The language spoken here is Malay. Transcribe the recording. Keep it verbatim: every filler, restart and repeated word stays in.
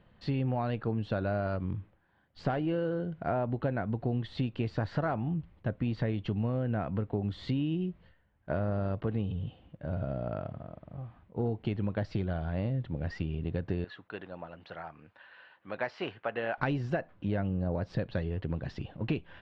Waalaikumsalam. Saya uh, bukan nak berkongsi kisah seram, tapi saya cuma nak berkongsi uh, apa ni? Uh, Okey, terima kasihlah eh. Terima kasih. Dia kata suka dengan malam seram. Terima kasih pada Aizat yang WhatsApp saya. Terima kasih. Okey.